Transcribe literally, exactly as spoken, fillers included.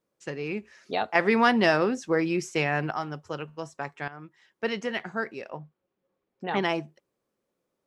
city. Yep. Everyone knows where you stand on the political spectrum, but it didn't hurt you. No. And I